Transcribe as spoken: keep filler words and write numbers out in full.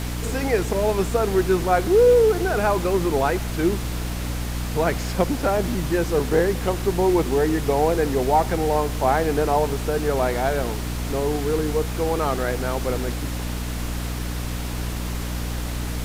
sing it, so all of a sudden we're just like, woo, isn't that how it goes in life too? Like sometimes you just are very comfortable with where you're going and you're walking along fine, and then all of a sudden you're like, I don't know really what's going on right now, but I'm gonna keep